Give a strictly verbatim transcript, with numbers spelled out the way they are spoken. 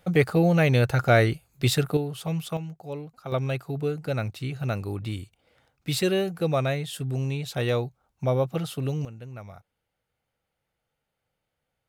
बेखौ नायनो थाखाय बिसोरखौ सम-सम कल खालामनायखौबो गोनांथि होनांगौ दि बिसोरो गोमानाय सुबुंनि सायाव माबाफोर सुलुं मोनदों नामा।